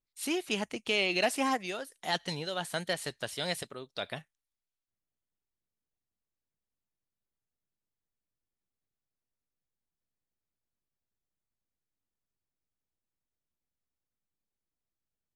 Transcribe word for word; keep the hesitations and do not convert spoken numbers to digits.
Sí, fíjate que gracias a Dios ha tenido bastante aceptación ese producto acá.